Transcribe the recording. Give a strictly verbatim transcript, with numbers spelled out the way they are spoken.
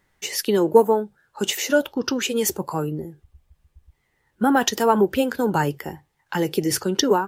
Skinął głową, choć w środku czuł się niespokojny. Mama czytała mu piękną bajkę, ale kiedy skończyła,